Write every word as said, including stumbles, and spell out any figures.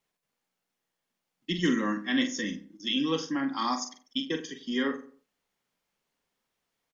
"Did you learn anything?" the Englishman asked, eager to hear.